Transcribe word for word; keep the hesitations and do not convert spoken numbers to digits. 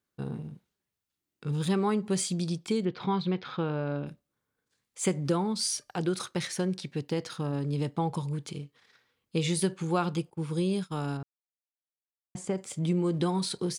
heu, vraiment une possibilité de transmettre, heu, cette danse à d'autres personnes qui peut-être, heu, n'y avaient pas encore goûté et juste de pouvoir découvrir, heu, facette du mot danse aussi.